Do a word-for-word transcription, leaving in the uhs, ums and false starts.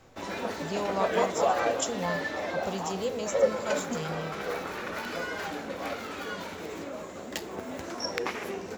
геолокация чулан. Определи местонахождение.